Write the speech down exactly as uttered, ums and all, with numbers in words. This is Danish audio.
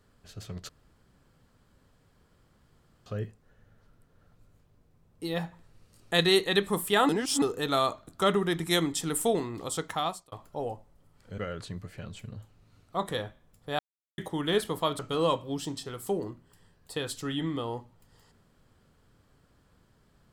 sæson tre. Ja. Er det, er det på fjernsynet, eller gør du det igennem telefonen, og så caster over? Jeg gør alting på fjernsynet. Okay. Jeg kunne læse på frem til bedre at bruge sin telefon til at streame med.